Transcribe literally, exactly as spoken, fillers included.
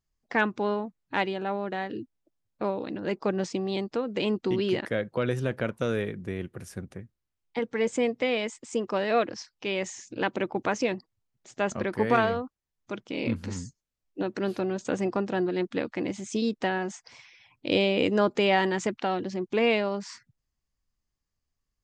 campo, área laboral o bueno, de conocimiento de, en tu ¿Y qué vida. ca- cuál es la carta de, del presente? El presente es cinco de oros, que es la preocupación. Estás Ok. preocupado porque Ujú. pues no- de pronto no estás encontrando el empleo que necesitas, eh, no te han aceptado los empleos.